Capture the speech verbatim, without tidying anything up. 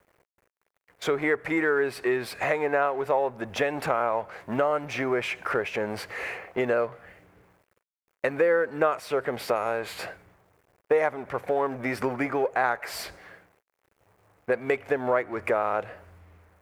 So here Peter is, is hanging out with all of the Gentile, non-Jewish Christians, you know, and they're not circumcised. They haven't performed these legal acts that make them right with God.